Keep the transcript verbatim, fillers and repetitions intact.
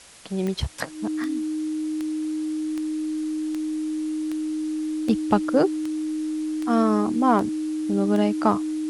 先に見ちゃったかな。一泊？ああ、まあ、どのぐらいか。